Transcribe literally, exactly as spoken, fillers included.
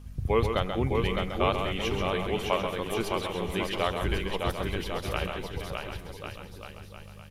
Wolfgang Gundling trat wie schon sein Großvater Franziskus und sich stark für den Protestantismus ein.